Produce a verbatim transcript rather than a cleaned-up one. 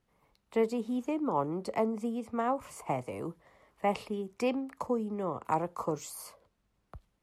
Dydy hi ddim ond yn ddydd Mawrth heddiw, felly dim cwyno ar y cwrs.